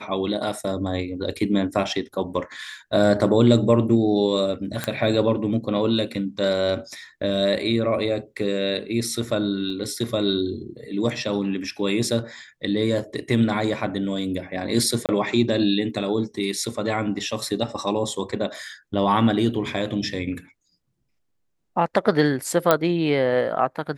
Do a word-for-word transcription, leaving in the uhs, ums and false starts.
او لا، فما ي- اكيد ما ينفعش يتكبر. آه طب اقول لك برضو، آه، اخر حاجه برضو ممكن اقول لك انت، آه ايه رايك، آه ايه الصفه ال- الصفه ال- الوحشه واللي مش كويسه اللي هي ت- تمنع اي حد انه ينجح؟ يعني ايه الصفه الوحيده اللي انت لو قلت الصفه دي عند الشخص ده فخلاص هو كده لو عمل ايه طول حياته مش هينجح؟ اعتقد الصفة دي اعتقد